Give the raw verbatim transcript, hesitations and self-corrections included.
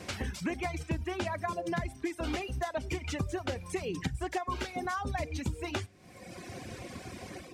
The Gangsta D, I got a nice piece of meat that'll fit you to the T. So come with me and I'll let you see.